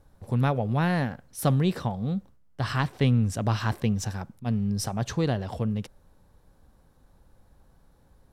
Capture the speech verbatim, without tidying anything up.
ขอบคุณมากหวังว่า summary ของ the hard things about hard things ครับมันสามารถช่วยหลายๆคนใน